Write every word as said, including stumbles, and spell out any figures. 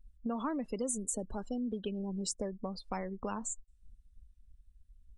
No harm if it isn't, said Puffin, beginning on his third most fiery glass.